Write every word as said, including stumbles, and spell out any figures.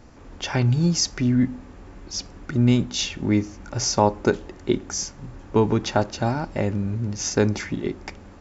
Chinese Spinach with Assorted Eggs Bubur Cha Cha and Century Egg